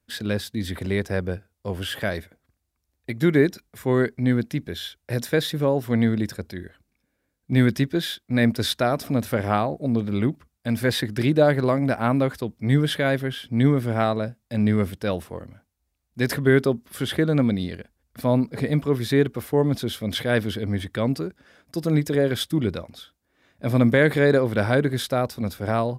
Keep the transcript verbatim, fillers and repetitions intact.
les die ze geleerd hebben over schrijven. Ik doe dit voor Nieuwe Types, het festival voor nieuwe literatuur. Nieuwe Types neemt de staat van het verhaal onder de loep en vestigt drie dagen lang de aandacht op nieuwe schrijvers, nieuwe verhalen en nieuwe vertelvormen. Dit gebeurt op verschillende manieren, van geïmproviseerde performances van schrijvers en muzikanten tot een literaire stoelendans. En van een bergrede over de huidige staat van het verhaal